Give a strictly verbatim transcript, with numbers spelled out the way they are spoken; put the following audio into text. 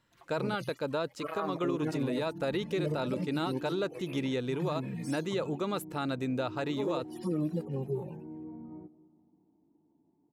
ಕರ್ನಾಟಕದ ಚಿಕ್ಕಮಗಳೂರು ಜಿಲ್ಲೆಯ ತರೀಕೆರೆ ತಾಲೂಕಿನ ಕಲ್ಲತ್ತಿಗಿರಿಯಲ್ಲಿರುವ ನದಿಯ ಉಗಮ ಸ್ಥಾನದಿಂದ ಹರಿಯುವ